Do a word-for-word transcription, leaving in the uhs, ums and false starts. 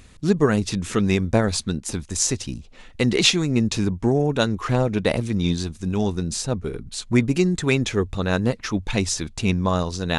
Liberated from the embarrassments of the city, and issuing into the broad, uncrowded avenues of the northern suburbs, we begin to enter upon our natural pace of ten miles an